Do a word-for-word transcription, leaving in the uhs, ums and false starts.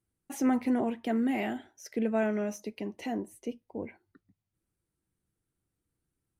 som man kunde orka med skulle vara några stycken tändstickor.